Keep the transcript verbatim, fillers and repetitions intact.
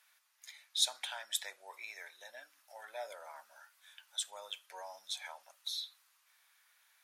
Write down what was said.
Sometimes they wore either linen or leather armor, as well as bronze helmets.